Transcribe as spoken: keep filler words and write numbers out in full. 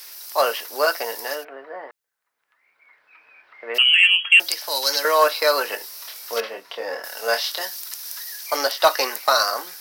I was working at Nerdler there. twenty-four when the Royal Chosen was at uh, Leicester, on the stocking farm,